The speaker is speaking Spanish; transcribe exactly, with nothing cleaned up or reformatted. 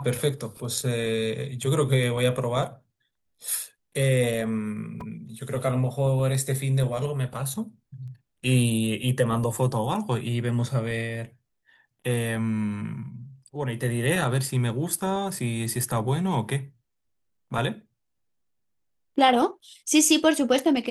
Perfecto, pues eh, yo creo que voy a probar. Eh, yo creo que a lo mejor este fin de o algo me paso y, y te mando foto o algo y vemos a ver. eh, bueno, y te diré a ver si me gusta, si, si está bueno o qué, ¿vale? Claro, sí, sí, por supuesto, me